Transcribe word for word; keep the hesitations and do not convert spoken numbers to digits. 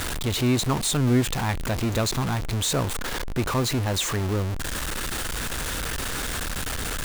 Yet he is not so moved to act that he does not act himself, because he has free will.